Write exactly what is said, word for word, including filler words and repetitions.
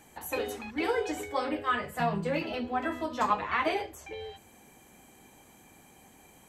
So it's really just floating on its own, doing a wonderful job at it.